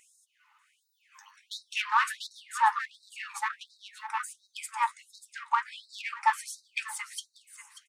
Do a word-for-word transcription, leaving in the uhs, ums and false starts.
que no es utilizado en este artículo puede indicar su excepción.